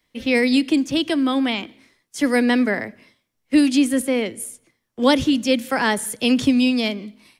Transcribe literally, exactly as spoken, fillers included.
here, you can take a moment to remember who Jesus is, what he did for us in communion,